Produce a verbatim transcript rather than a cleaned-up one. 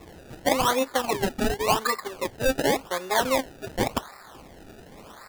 Una vista de los tres blancos con sandalias y